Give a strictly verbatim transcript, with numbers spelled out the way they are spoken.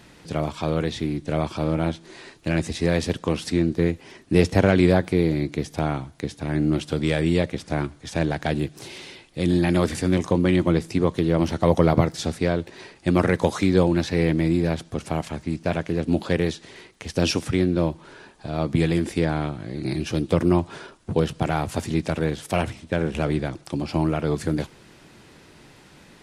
trabajadores y trabajadoras, de la necesidad de ser consciente de esta realidad que, que, está, que está en nuestro día a día, que está, que está en la calle. En la negociación del convenio colectivo que llevamos a cabo con la parte social hemos recogido una serie de medidas pues, para facilitar a aquellas mujeres que están sufriendo uh, violencia en, en su entorno, pues para facilitarles, facilitarles la vida, como son la reducción de